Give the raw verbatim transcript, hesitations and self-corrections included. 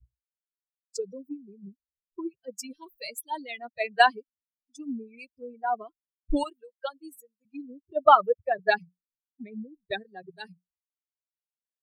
ਜਦੋਂ ਵੀ ਮੈਨੂੰ ਕੋਈ ਅਜਿਹਾ ਫੈਸਲਾ ਲੈਣਾ ਪੈਂਦਾ ਹੈ ਜੋ ਮੇਰੇ ਤੋਂ ਇਲਾਵਾ ਹੋਰ ਲੋਕਾਂ ਦੀ ਜ਼ਿੰਦਗੀ ਨੂੰ ਪ੍ਰਭਾਵਿਤ ਕਰਦਾ ਹੈ, ਮੈਨੂੰ ਡਰ ਲੱਗਦਾ ਹੈ।